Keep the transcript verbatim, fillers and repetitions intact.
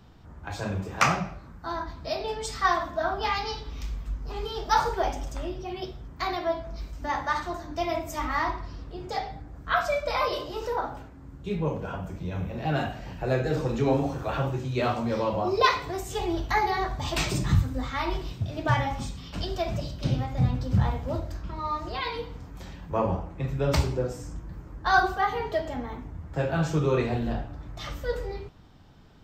عشان الامتحان؟ اه لاني مش حافظه ويعني يعني باخذ وقت كثير، يعني انا بحفظهم ثلاث ساعات، انت عشر دقائق يا دوب. كيف بابا بدي احفظك اياهم؟ يعني انا هلا بدي ادخل جوا مخك واحفظك اياهم يا بابا؟ لا بس يعني انا بحبش احفظ لحالي، اللي بعرفش انت بتحكي لي مثلا كيف اربطهم يعني. بابا انت درست الدرس؟ اه وفهمته كمان. طيب انا شو دوري هلا؟ تحفظني.